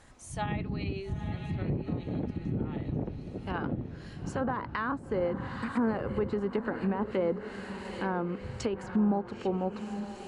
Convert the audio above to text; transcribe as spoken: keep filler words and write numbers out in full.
sideways and start going into his eyes. Yeah. So that acid, uh, which is a different method, um, takes multiple, multiple